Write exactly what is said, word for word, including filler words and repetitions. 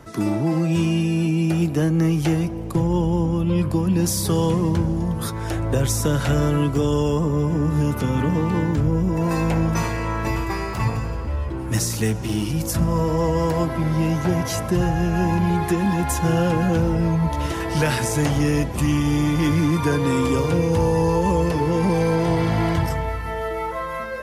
بوییدن یک گل گل سرخ در سحرگاه قرار، مثل بیتابی یک دل دل تنگ لحظه دیدن یار.